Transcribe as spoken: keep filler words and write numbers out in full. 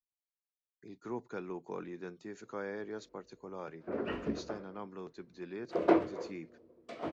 Il-grupp kellu wkoll jidentifika areas partikolari fejn stajna nagħmlu tibdiliet u titjib.